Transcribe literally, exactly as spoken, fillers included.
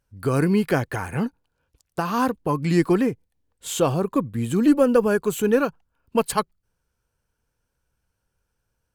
गर्मीका कारण तार पग्लिएकोले सहरको बिजुली बन्द भएको सुनेर म छक्क